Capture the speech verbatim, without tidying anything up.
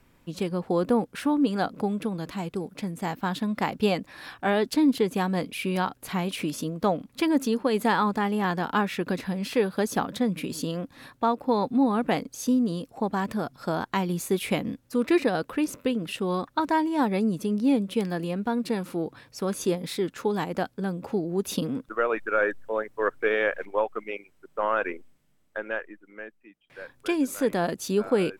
这个活动说明了公众的态度正在发生改变，而政治家们需要采取行动。这个集会在澳大利亚的二十个城市和小镇举行，包括墨尔本、悉尼、霍巴特和爱丽丝泉。组织者 Chris Brink 说，澳大利亚人已经厌倦了联邦政府所显示出来的冷酷无情。The rally today is calling for a fair and welcoming society.这一次的集会